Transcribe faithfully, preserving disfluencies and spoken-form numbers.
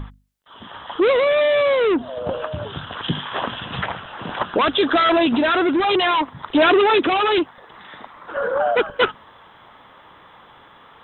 Woo-hoo! Watch it, Carly. Get out of his way now. Get out of the way, Carly.